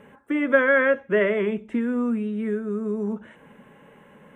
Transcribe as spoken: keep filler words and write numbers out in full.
Happy birthday to you.